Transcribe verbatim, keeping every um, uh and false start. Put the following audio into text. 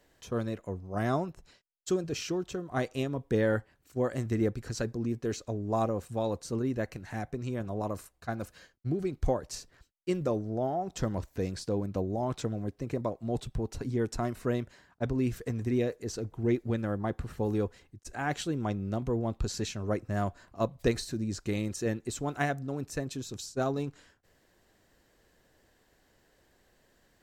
turn it around. So in the short term, I am a bear for NVIDIA because I believe there's a lot of volatility that can happen here and a lot of kind of moving parts. In the long term of things, though, in the long term, when we're thinking about multiple t- year time frame, I believe NVIDIA is a great winner in my portfolio. It's actually my number one position right now, up thanks to these gains. And it's one I have no intentions of selling.